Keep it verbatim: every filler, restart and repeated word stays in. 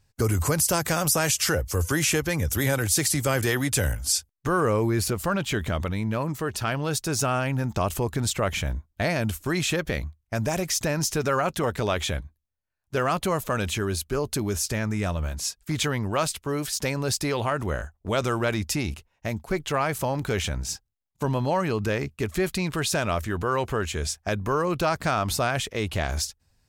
Go to quince.com slash trip for free shipping and three sixty-five day returns. Burrow is a furniture company known for timeless design and thoughtful construction, and free shipping, and that extends to their outdoor collection. Their outdoor furniture is built to withstand the elements, featuring rust-proof stainless steel hardware, weather-ready teak, and quick-dry foam cushions. For Memorial Day, get fifteen percent off your Burrow purchase at burrow.com slash ACAST